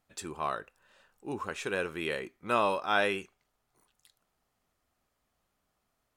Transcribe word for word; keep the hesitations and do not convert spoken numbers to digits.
too hard. Ooh, I should have had a V eight. No, I...